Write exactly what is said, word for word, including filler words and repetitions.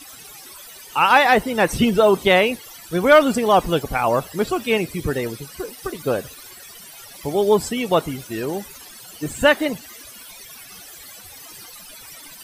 I, I think that seems okay. I mean, we are losing a lot of political power. We're still gaining two per day, which is pre pretty good. But we'll, we'll see what these do. The second...